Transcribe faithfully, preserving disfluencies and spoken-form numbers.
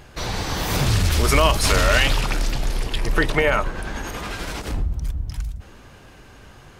I was an officer, alright? You freaked me out.